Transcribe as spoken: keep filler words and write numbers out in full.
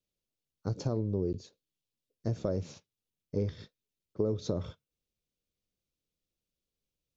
Atalnwyd effaith eich glywsoch.